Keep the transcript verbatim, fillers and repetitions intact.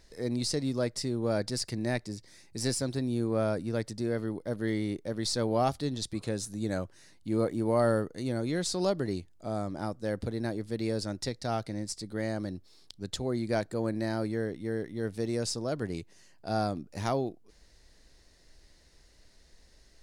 And you said you like to uh, disconnect. Is is this something you uh, you like to do every every every so often? Just because you know you are you are you know you're a celebrity um, out there putting out your videos on TikTok and Instagram, and the tour you got going now. You're you're you're a video celebrity. Um, how